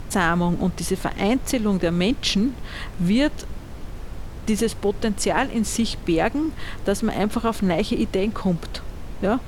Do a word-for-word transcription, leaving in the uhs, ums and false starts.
Vereinsamung und diese Vereinzelung der Menschen wird dieses Potenzial in sich bergen, dass man einfach auf neue Ideen kommt. Ja?